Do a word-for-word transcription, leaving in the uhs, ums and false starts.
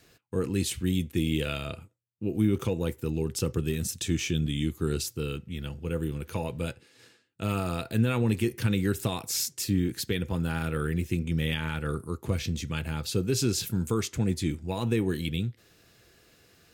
or at least read the uh, what we would call like the Lord's Supper, the institution, the Eucharist, the, you know, whatever you want to call it. But uh, and then I want to get kind of your thoughts to expand upon that, or anything you may add, or, or questions you might have. So this is from verse twenty-two. While they were eating,